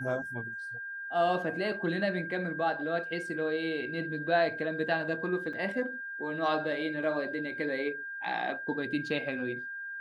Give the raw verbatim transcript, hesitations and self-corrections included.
اه، فتلاقي كلنا بنكمل بعض، اللي هو تحس اللي هو ايه، ندمج بقى الكلام بتاعنا ده كله في الاخر، ونقعد بقى ايه نروق الدنيا كده ايه، آه، بكوبايتين شاي حلوين.